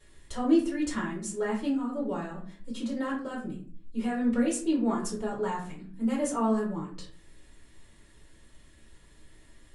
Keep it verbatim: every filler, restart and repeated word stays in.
Told me three times, laughing all the while, that you did not love me. You have embraced me once without laughing, and that is all I want.